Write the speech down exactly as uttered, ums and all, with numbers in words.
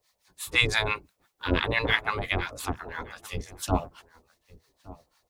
season, uh, and you're not gonna make it out the second round of the season. So